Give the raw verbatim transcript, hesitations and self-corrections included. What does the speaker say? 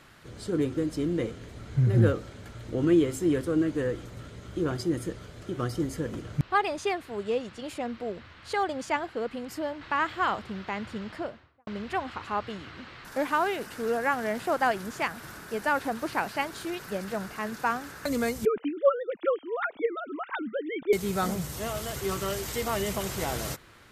秀莲跟景美，嗯、那个我们也是有做那个预防性的测预防性测理了。花莲县府也已经宣布，秀林乡和平村八号停班停课，让民众好好避雨。而豪雨除了让人受到影响，也造成不少山区严重坍方。那你们有听过那个九十二天吗？什么安分那些地方？没有，那有的地方已经封起来了。